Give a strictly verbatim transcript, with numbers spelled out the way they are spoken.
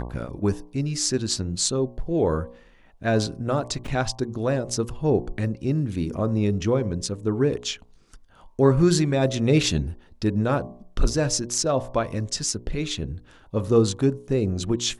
Africa with any citizen so poor as not to cast a glance of hope and envy on the enjoyments of the rich, or whose imagination did not possess itself by anticipation of those good things which